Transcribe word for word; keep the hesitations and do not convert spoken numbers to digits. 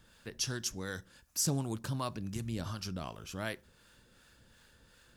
at church where someone would come up and give me a hundred dollars, right?